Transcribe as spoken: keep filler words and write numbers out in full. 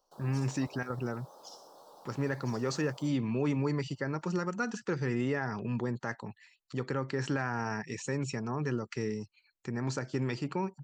Mm, sí, claro, claro. Pues mira, como yo soy aquí muy, muy mexicano, pues la verdad yo sí preferiría un buen taco. Yo creo que es la esencia, ¿no? De lo que tenemos aquí en México.